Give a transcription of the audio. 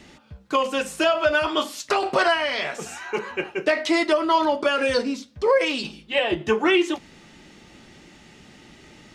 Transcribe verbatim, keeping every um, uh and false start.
Cause at seven, I'm a stupid ass. That kid don't know no better. He's three. Yeah, the reason